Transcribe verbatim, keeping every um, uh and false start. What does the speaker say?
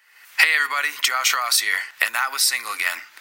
Hey everybody, Josh Ross here, and that was Single Again.